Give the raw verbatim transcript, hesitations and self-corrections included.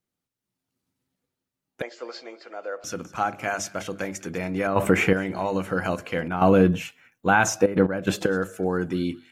Thanks for listening to another episode of the podcast. Special thanks to Danielle for sharing all of her healthcare knowledge. Last day to register for the